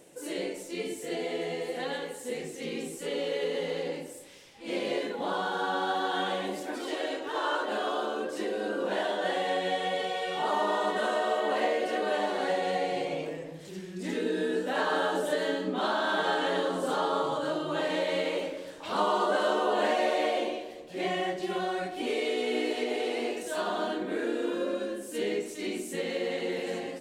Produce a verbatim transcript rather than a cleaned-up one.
sixty-six, sixty-six. It winds from Chicago to L A, all the way to L A. Two thousand miles all the way, all the way. Get your kicks on Route sixty-six.